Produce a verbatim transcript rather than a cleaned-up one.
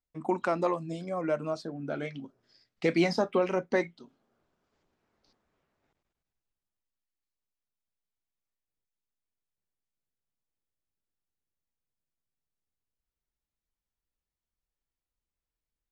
inculcando a los niños a hablar una segunda lengua. ¿Qué piensas tú al respecto?